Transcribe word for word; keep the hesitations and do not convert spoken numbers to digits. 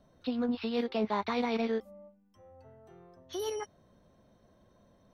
チームに シーエル 権が与えられる。シーエル の